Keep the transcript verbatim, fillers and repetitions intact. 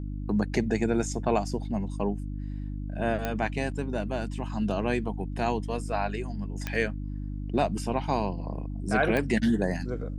تبقى الكبده كده لسه طالعه سخنه من الخروف. آه بعد كده تبدا بقى تروح عند قرايبك وبتاع وتوزع عليهم الاضحيه. لا بصراحه عارف ذكريات جميله يعني. ذكر-